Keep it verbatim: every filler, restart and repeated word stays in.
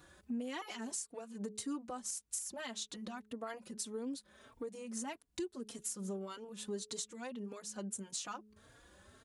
May I ask whether the two busts smashed in Doctor Barnicott's rooms were the exact duplicates of the one which was destroyed in Morse Hudson's shop?